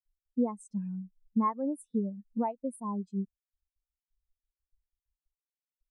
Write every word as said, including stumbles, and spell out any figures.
Yes, darling. Madeline is here, right beside you.